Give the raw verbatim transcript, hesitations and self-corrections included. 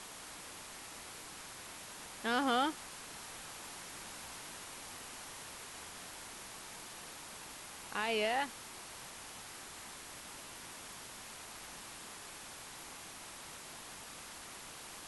Aham. Uhum. Ah, é?